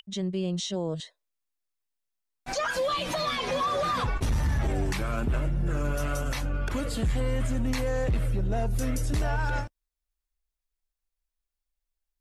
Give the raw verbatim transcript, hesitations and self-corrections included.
Jin being short. Just wait till I blow up! Oh, nah, nah, nah. Put your hands in the air if you're loving tonight.